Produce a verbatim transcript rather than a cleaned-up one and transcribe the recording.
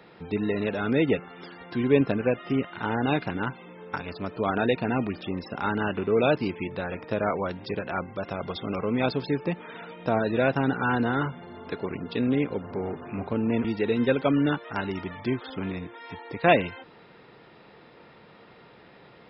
dilleen jedhamee jedha. Tuujubeen tan irratti aanaa kana keessumattuu aanaalee kana bulchiinsa aanaa Dodolaatii fi daayirektara waajjira dhaabbataa bosona Oromiyaa suufsiifte taajiraataan aanaa xiqur hincinni obbo Mukonneen jedheen jalqabna alii biddiif sun itti ka'e.